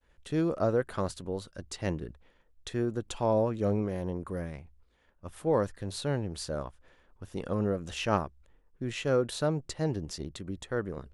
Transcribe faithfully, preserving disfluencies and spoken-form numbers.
Two other constables attended to the tall young man in gray. A fourth concerned himself with the owner of the shop, who showed some tendency to be turbulent.